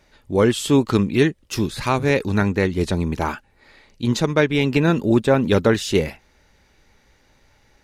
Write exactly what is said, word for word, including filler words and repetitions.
월, 수, 금, 일 주 사 회 운항될 예정입니다. 인천발 비행기는 오전 여덟 시에,